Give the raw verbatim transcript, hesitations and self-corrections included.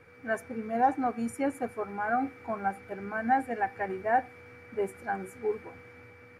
Las primeras novicias se formaron con las Hermanas de la Caridad de Estrasburgo.